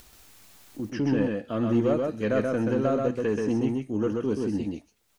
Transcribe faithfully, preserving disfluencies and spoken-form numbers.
Hutsune handi bat geratzen dela bete ezinik, ulertu ezinik.